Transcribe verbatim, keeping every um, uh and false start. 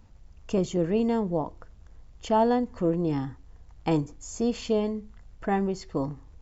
Casuarina Walk Jalan Kurnia and Xishan Primary School